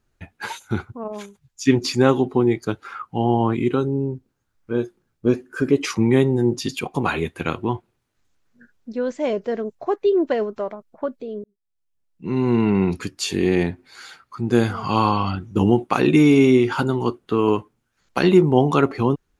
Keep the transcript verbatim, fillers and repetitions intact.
어. 지금 지나고 보니까 어 이런 왜 왜 그게 중요했는지 조금 알겠더라고. 요새 애들은 코딩 배우더라, 코딩. 음, 그치. 근데 어. 아 너무 빨리 하는 것도 빨리 뭔가를 배우는